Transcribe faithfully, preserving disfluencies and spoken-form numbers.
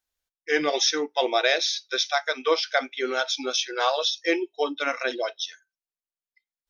En el seu palmarès destaquen dos campionats nacionals en contrarellotge.